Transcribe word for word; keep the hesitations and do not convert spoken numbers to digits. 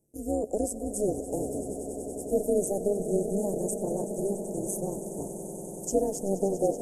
Ее разбудил Эден. Впервые за долгие дни она спала крепко и сладко. Вчерашняя долгая